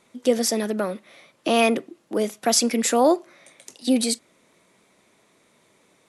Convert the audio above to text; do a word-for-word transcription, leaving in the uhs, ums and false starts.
give us another bone. And with pressing control, you just